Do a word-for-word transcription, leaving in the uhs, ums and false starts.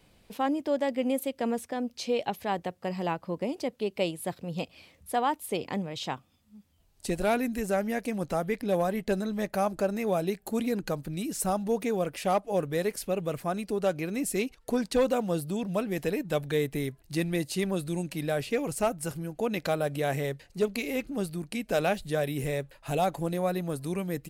तूफानी तोदा गिरने से कम से कम छह अफराद दबकर हलाक हो गए जबकि कई जख्मी हैं। सवात से अनवर शाह। चित्राल इंतजामिया के मुताबिक लवारी टनल में काम करने वाली कुरियन कंपनी सांबो के वर्कशॉप और बैरिक्स पर बर्फानी तोदा गिरने से कुल चौदह मजदूर मलबे तले दब गए थे, जिनमें छह मजदूरों की लाशें और सात जख्मियों को निकाला गया है, जबकि एक मजदूर की तलाश जारी है। हलाक होने वाले मजदूरों में